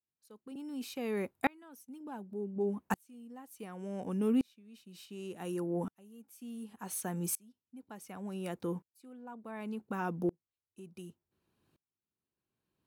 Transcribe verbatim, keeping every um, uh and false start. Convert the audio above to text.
sọ pé nínú iṣẹ́ rẹ̀, Ernest nígbà gbogbo àti láti àwọn ọ̀nà oríṣiríṣi ṣe àyẹ̀wò ayé tí a sàmì sí nípasẹ̀ àwọn ìyàtọ̀ tí ó lágbára nípa ààbò èdè.